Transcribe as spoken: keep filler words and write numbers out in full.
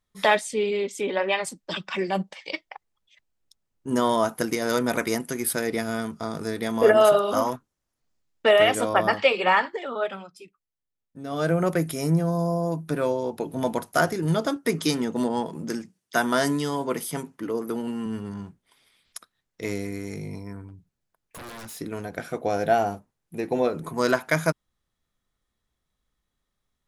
preguntar si, si le habían aceptado el parlante. No, hasta el día de hoy me arrepiento, quizá debería- ah, deberíamos haberlo Pero, aceptado, pero ¿eran esos pero parlantes grandes o eran unos chicos? no, era uno pequeño, pero po- como portátil, no tan pequeño, como del tamaño, por ejemplo, de un, eh, ¿cómo decirlo? Una caja cuadrada, de como, como de las cajas